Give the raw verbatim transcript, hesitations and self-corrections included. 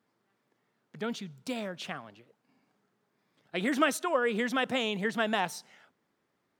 But don't you dare challenge it. Like, here's my story, here's my pain, here's my mess,